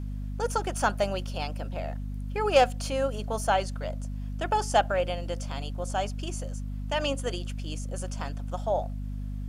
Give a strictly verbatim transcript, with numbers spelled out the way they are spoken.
Let's look at something we can compare. Here we have two equal-sized grids. They're both separated into ten equal-sized pieces. That means that each piece is a tenth of the whole.